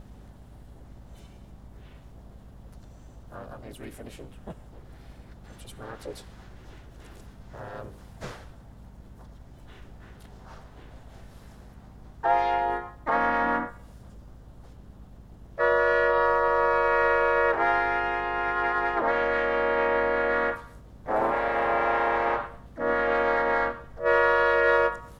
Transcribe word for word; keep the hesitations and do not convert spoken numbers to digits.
Uh, that needs refinishing. I've just marked it. Um,